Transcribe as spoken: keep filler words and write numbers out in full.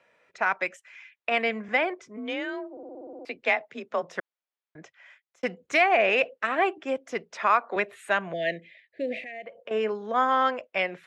topics and invent new to get people to respond. Today, I get to talk with someone who had a long and